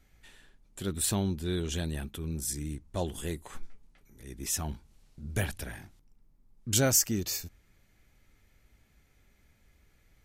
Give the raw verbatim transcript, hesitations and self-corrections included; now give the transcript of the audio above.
Tradução de Eugénia Antunes e Paulo Rego, edição Bertrand. Já a seguir...